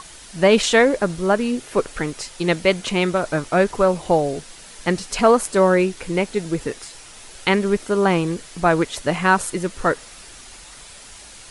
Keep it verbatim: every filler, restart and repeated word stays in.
They show a bloody footprint in a bedchamber of Oakwell Hall, and tell a story connected with it, and with the lane by which the house is approached.